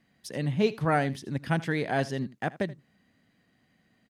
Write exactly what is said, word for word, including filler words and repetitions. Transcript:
and hate crimes in the country as an epidemic.